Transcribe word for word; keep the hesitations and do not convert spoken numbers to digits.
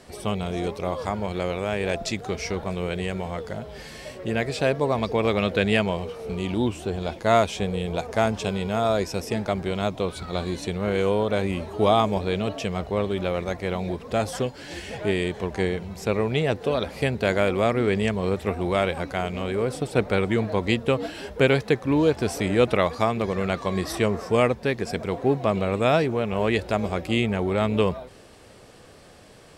Zona, digo, trabajamos, la verdad, era chico yo cuando veníamos acá. Y en aquella época me acuerdo que no teníamos ni luces en las calles, ni en las canchas, ni nada, y se hacían campeonatos a las diecinueve horas y jugábamos de noche, me acuerdo, y la verdad que era un gustazo, eh, porque se reunía toda la gente acá del barrio y veníamos de otros lugares acá, ¿no? Digo, eso se perdió un poquito, pero este club este siguió trabajando con una comisión fuerte que se preocupa, en verdad, y bueno, hoy estamos aquí inaugurando